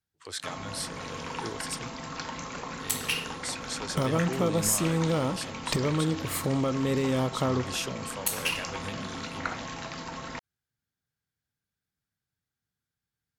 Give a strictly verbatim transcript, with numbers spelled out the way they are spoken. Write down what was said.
på skammens øh, øverste trin. Så, så, så abantu abasinga tebamanyi kufumba mmere y'akalu.